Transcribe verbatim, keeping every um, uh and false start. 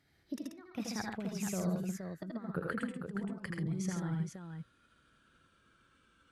He did not get up when he saw them. Margaret could not look him in his eye.